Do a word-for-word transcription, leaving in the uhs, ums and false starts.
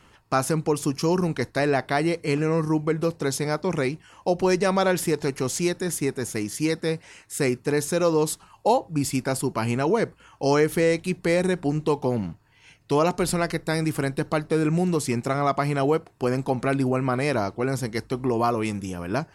Pasen por su showroom que está en la calle Eleanor Roosevelt doscientos trece en Atorrey, o puede llamar al siete ocho siete, siete seis siete, seis tres cero dos o visita su página web o f x p r punto com. Todas las personas que están en diferentes partes del mundo, si entran a la página web, pueden comprar de igual manera. Acuérdense que esto es global hoy en día, ¿verdad?